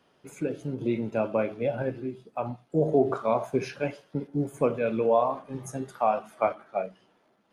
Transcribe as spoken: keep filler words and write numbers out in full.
Die Flächen liegen dabei mehrheitlich am orographisch rechten Ufer der Loire in Zentralfrankreich.